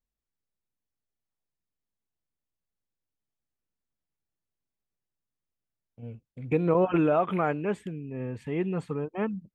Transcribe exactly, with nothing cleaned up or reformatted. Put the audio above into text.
مم. الجن هو اللي اقنع الناس ان سيدنا سليمان.